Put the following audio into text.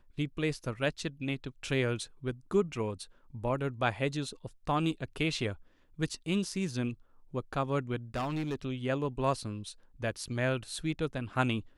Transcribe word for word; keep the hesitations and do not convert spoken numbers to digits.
replace the wretched native trails with good roads bordered by hedges of thorny acacia, which in season were covered with downy little yellow blossoms that smelled sweeter than honey